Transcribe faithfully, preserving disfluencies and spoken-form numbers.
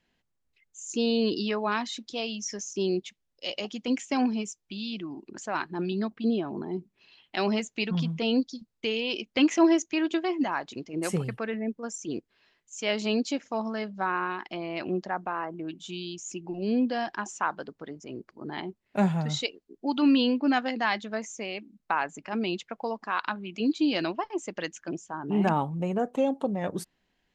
Sim, e eu acho que é isso, assim, tipo, é, é que tem que ser um respiro, sei lá, na minha opinião, né? É um respiro que Uhum. tem que ter, tem que ser um respiro de verdade, entendeu? Porque, Sim. por exemplo, assim, se a gente for levar é, um trabalho de segunda a sábado, por exemplo, né? Tu Aham. che- O domingo, na verdade, vai ser basicamente para colocar a vida em dia, não vai ser para descansar, né? Não, nem dá tempo, né?